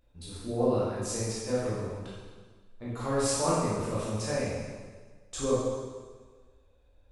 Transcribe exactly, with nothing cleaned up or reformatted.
and with Walla and Saint Everlode, and corresponding with La Fontaine, to a